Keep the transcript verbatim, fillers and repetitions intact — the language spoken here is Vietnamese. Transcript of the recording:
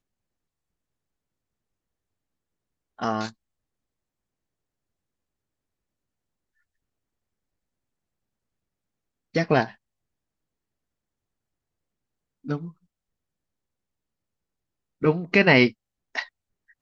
Ờ, chắc là đúng. Đúng cái này